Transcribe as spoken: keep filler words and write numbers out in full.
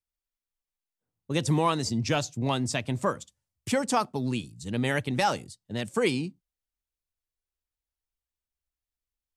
We'll get to more on this in just one second. First, Pure Talk believes in American values and that free